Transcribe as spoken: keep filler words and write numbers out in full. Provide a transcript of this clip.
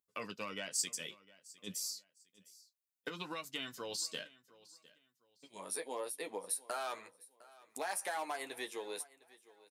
overthrow a guy at six eight. It's it was a rough game for old Stet. It was, it was, it was. Um, last guy on my individual list,